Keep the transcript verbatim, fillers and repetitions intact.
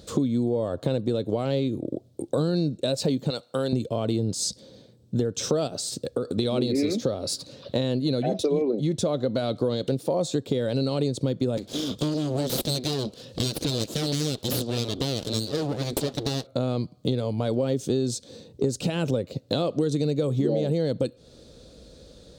who you are. Kind of be like, why earn, that's how you kind of earn the audience their trust, or the audience's mm-hmm. trust. And, you know, you, you you talk about growing up in foster care, and an audience might be like, I don't know where's this going to go, and it's going to follow me up, this is what I'm about, and then, oh, we're going to talk about, um, you know, my wife is is Catholic, oh, where's it going to go, hear yeah. me out, hear it, but